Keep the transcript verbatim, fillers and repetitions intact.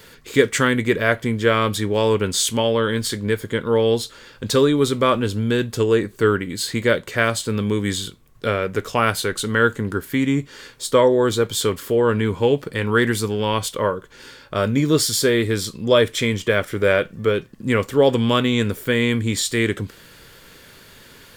He kept trying to get acting jobs. He wallowed in smaller, insignificant roles until he was about in his mid to late thirties. He got cast in the movies, uh, the classics, American Graffiti, Star Wars Episode four, A New Hope, and Raiders of the Lost Ark. Uh, needless to say, his life changed after that, but, you know, through all the money and the fame, he stayed a... Comp-